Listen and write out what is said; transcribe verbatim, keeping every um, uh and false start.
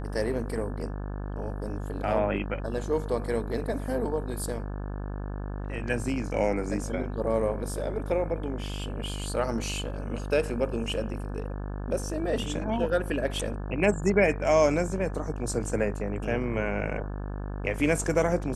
تقريبا كيرة والجن. هو كان في اه الاول يبقى انا شفته كيرة والجن، كان حلو برضه يتسمع. لذيذ، اه كان لذيذ امير فعلا. كرارة، بس امير كرارة برضه مش مش صراحة مش مختفي برضه، مش قد كده يعني. بس ماشي مش اه شغال في الاكشن. الناس دي بقت اه الناس دي بقت راحت مسلسلات يعني، مم. فاهم؟ آه، يعني في ناس كده راحت